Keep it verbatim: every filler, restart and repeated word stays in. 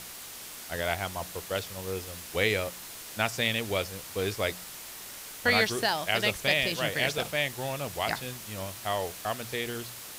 I gotta have my professionalism way up. Not saying it wasn't, but it's like for yourself, grew, as an a fan, right? For as yourself. a fan growing up, watching, yeah. you know, how commentators